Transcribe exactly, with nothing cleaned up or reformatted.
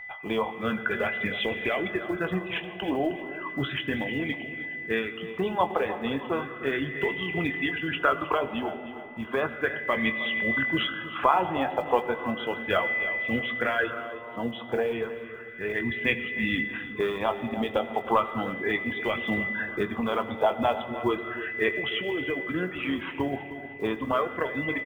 lei orgânica da assistência social, e depois a gente estruturou o Sistema Único, é, que tem uma presença é, em todos os municípios do estado do Brasil. Diversos equipamentos públicos fazem essa proteção social. São os C R A I, são os C R E A, é, os centros de é, atendimento à população é, em situação é, de vulnerabilidade nas ruas. É, o SUAS é o grande gestor é, do maior programa de